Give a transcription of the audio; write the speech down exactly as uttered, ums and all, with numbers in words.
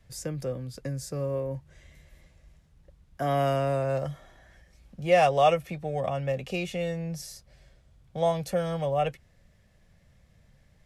symptoms. And so, uh, yeah, a lot of people were on medications long term. A lot of